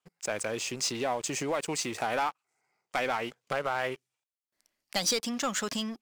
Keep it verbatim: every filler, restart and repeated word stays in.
仔仔寻奇要继续外出取材啦，拜拜拜拜。感谢听众收听，